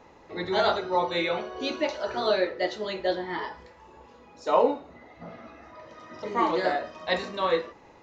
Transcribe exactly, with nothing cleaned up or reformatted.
We do have the Gros Billon. He picked a color that Chun-Li doesn't have. So? What's the problem with that? I just know it.